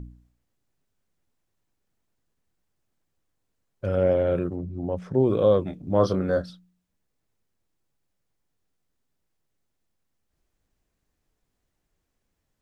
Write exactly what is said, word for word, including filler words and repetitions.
آه، المفروض اه معظم الناس.